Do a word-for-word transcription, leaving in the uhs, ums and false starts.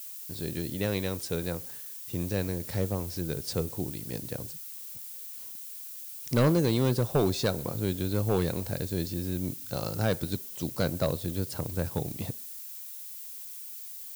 所以就一辆一辆车这样停在那个开放式的车库里面这样子。然后那个因为是后巷嘛，所以就是后阳台，所以其实呃它也不是主干道，所以就藏在后面。